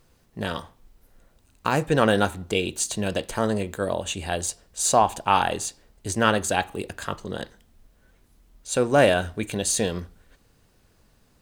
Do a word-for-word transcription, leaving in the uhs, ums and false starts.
Now, I've been on enough dates to know that telling a girl she has soft eyes is not exactly a compliment. So Leia, we can assume,